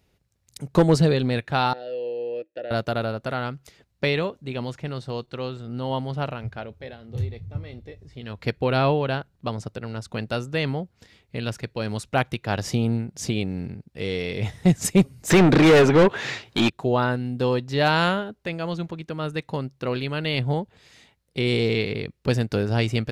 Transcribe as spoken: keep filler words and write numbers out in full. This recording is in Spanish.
cómo se ve el mercado, tarara, tarara, tarara, pero digamos que nosotros no vamos a arrancar operando directamente, sino que por ahora vamos a tener unas cuentas demo en las que podemos practicar sin, sin, eh, sin, sin riesgo, y cuando ya tengamos un poquito más de control y manejo, eh, pues entonces ahí sí